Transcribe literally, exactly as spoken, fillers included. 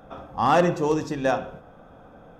ആരും ചോദിച്ചില്ല.